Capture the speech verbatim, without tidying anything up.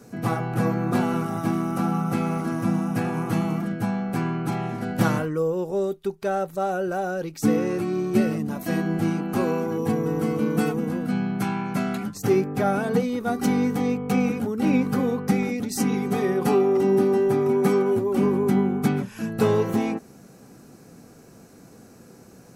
Τα λόγο του καβαλάρι ξέρει ένα αφεντικό. Στη καλύβα τη δική μου νοικοκύρης είμαι εγώ.